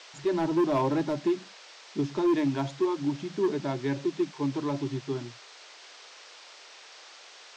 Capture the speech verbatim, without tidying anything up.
Azken ardura horretatik, Euskadiren gastuak gutxitu eta gertutik kontrolatu zituen.